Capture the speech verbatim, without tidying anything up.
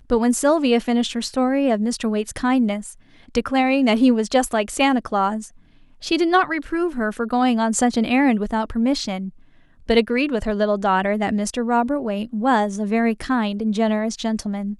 But when Sylvia finished her story of Mister Waite's kindness, declaring that he was just like Santa Claus, she did not reprove her for going on such an errand without permission, but agreed with her little daughter that Mister Robert Waite was a very kind and generous gentleman.